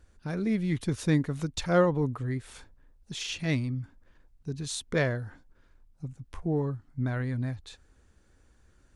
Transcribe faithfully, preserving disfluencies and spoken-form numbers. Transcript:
I leave you to think of the terrible grief, the shame, the despair of the poor marionette.